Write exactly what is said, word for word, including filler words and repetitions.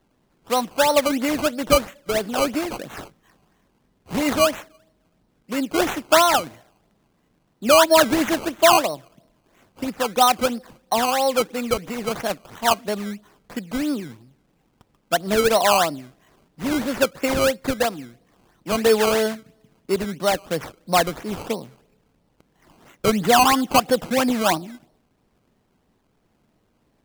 from following Jesus because there's no Jesus. Jesus been crucified. No more Jesus to follow. He's forgotten all the things that Jesus had taught them to do. But later on, Jesus appeared to them when they were eating breakfast by the seashore. In John chapter twenty-one,